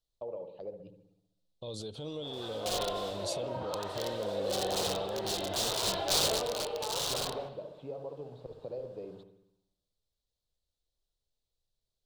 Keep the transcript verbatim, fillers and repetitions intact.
الثوره والحاجات دي. اه زي فيلم ال- يعني سرب، او فيلم الممر اللي فات كان حلو. لا بجد فيها برضو مسلسلات زي